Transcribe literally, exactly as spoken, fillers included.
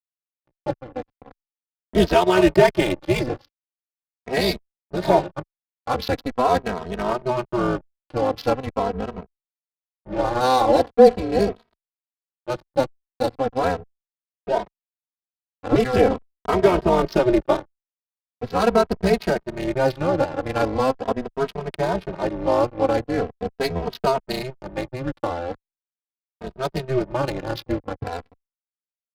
It's outlined a decade. Jesus. Hey, listen, I'm sixty-five now. You know, I'm going for till I'm seventy-five minimum. Wow, that's breaking news. That's, that's, that's my plan. Yeah. Me too. I'm going till I'm seventy-five. It's not about the paycheck to me. You guys know that. I mean, I love, I'll be the first one to cash it. I love what I do. The thing that will stop me and make me retire has nothing to do with money. It has to do with my passion.